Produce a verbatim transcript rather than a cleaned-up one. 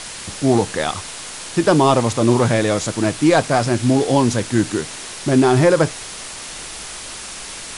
kulkea. Sitä mä arvostan urheilijoissa, kun ne tietää sen, että mulla on se kyky. Mennään helvet...